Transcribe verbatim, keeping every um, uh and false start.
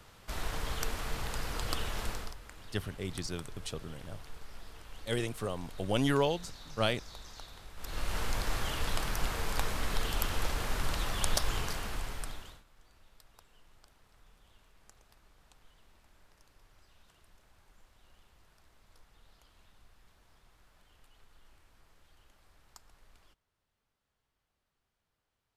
different ages of, of children right now. Everything from a one-year-old, right?